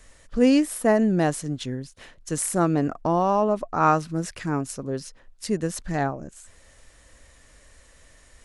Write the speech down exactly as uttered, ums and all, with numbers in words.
Please send messengers to summon all of Ozma's counselors to this palace.